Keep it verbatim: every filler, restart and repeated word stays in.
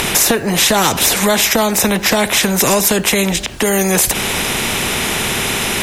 Certain shops, restaurants, and attractions also changed during this time.